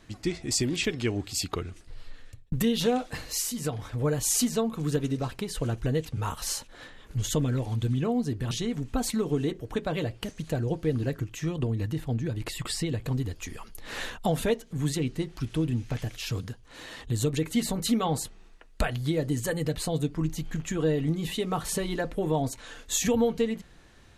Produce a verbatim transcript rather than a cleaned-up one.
Et c'est Michel Guéraud qui s'y colle. Déjà six ans, voilà six ans que vous avez débarqué sur la planète Mars. Nous sommes alors en deux mille onze et Berger vous passe le relais pour préparer la capitale européenne de la culture dont il a défendu avec succès la candidature. En fait, vous héritez plutôt d'une patate chaude. Les objectifs sont immenses. Pallier à des années d'absence de politique culturelle, unifier Marseille et la Provence, surmonter les...